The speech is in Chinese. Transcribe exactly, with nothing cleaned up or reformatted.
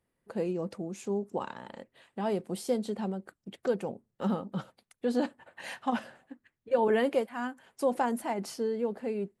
可以有图书馆，然后也不限制他们各种，嗯，就是好，有人给他做饭菜吃，又可以